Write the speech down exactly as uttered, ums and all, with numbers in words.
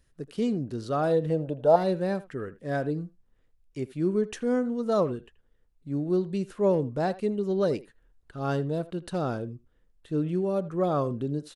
The king desired him to dive after it, adding, "If you return without it, you will be thrown back into the lake time after time till you are drowned in its